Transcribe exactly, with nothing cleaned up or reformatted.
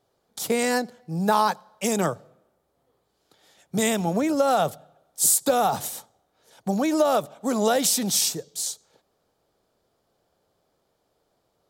cannot enter. Man, when we love stuff, when we love relationships,